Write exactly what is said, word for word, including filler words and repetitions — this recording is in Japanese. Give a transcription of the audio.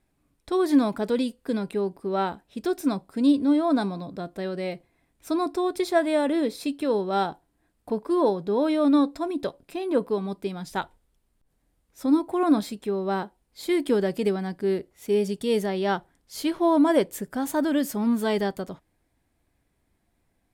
当時のカトリックの教区は一つの国のようなものだったようで、その統治者である司教は国王同様の富と権力を持っていました。その頃の司教は宗教だけではなく政治経済や司法まで司る存在だったと。